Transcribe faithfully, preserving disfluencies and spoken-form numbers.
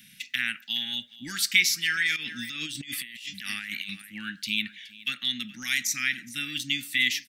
at all. Worst case scenario, those new fish die in quarantine, but on the bright side, those new fish